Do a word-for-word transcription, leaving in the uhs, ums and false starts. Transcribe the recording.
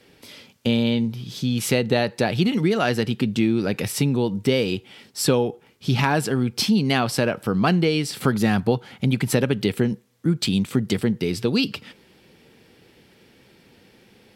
And he said that uh, he didn't realize that he could do like a single day. So he has a routine now set up for Mondays, for example, and you can set up a different routine for different days of the week.